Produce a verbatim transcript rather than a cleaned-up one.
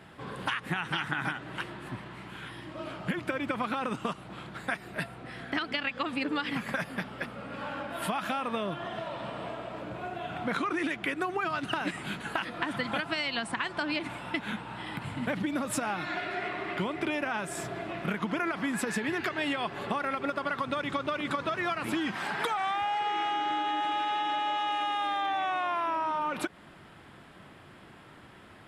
El Torito Fajardo. Tengo que reconfirmar. Fajardo. Mejor dile que no mueva nada. Hasta el profe de los Santos viene. Espinosa. Contreras. Recupera la pinza y se viene el camello. Ahora la pelota para Condori, Condori, Condori. Ahora sí. ¡Gol!